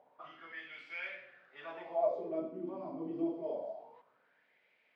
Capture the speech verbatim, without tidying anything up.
Qui, comme il le sait, est la décoration la plus rare remise en force.